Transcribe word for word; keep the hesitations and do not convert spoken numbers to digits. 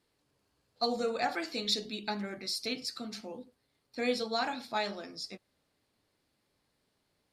Although everything should be under the state's control, there is a lot of violence in